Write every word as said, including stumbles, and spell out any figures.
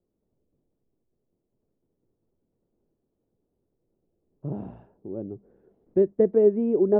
Ah, bueno, Pe- te pedí una